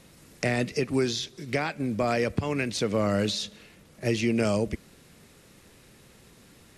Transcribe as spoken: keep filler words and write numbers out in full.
And it was gotten by opponents of ours, as you know.